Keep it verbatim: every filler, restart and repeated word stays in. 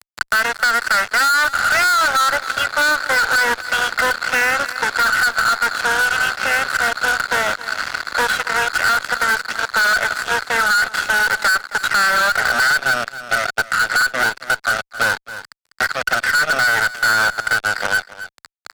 I'm sort of like, oh, there are a lot of people that would be good parents that don't have the opportunity to be parents, so I think that we should reach out to those people and see if they want to adopt the child.